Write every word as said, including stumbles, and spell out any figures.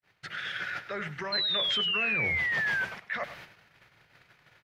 Those bright knots of rail. Cut.